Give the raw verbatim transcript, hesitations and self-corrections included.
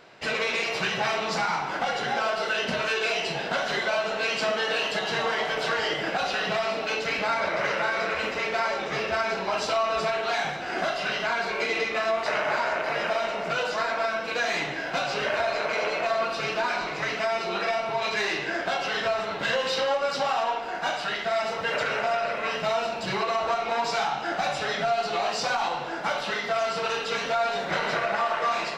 three thousand I south, three thousand, three thousand,